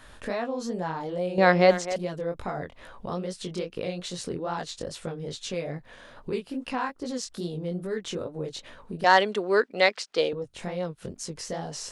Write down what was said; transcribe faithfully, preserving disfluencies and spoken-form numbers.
Traddles and I, laying our heads together apart, while Mister Dick anxiously watched us from his chair, we concocted a scheme in virtue of which we got him to work next day with triumphant success.